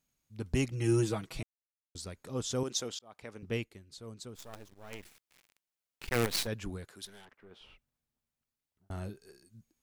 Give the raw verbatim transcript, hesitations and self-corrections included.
the big news on camera was like, oh, so-and-so saw Kevin Bacon, so-and-so saw his wife, Kara Sedgwick, who's an actress. Uh,